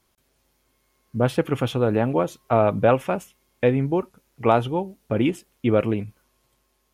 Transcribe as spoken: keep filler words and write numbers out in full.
Va ser professor de llengües a Belfast, Edimburg, Glasgow, París i Berlín.